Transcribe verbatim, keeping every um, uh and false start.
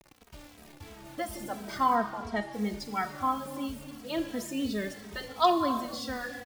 This is a powerful testament to our policies and procedures that always ensure